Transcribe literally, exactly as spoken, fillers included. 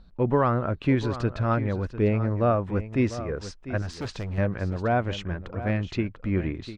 Oberon accuses Titania with being in love with Theseus and assisting him in the ravishment of antique beauties.